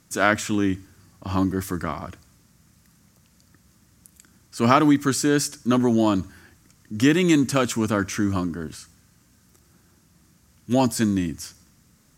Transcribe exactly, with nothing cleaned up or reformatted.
It's actually a hunger for God. So how do we persist? Number one, getting in touch with our true hungers, wants and needs.